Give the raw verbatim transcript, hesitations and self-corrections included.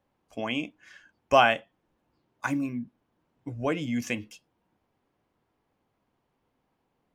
point. But I mean, what do you think